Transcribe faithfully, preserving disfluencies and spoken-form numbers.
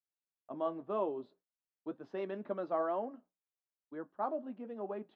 among those with the same income as our own, we're probably giving away